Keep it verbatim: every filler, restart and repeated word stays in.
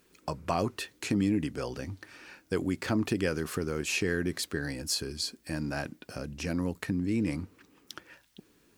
about community building, that we come together for those shared experiences and that uh, general convening